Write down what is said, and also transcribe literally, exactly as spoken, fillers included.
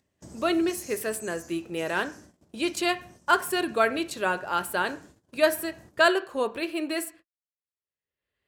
بٔنمِس حصس نزدیٖک نیران، یہِ چھےٚ اکثر گۄڈٕنِچ رگ آسان یۄسہٕ کلہٕ کھوپرِ ہٕنٛدِس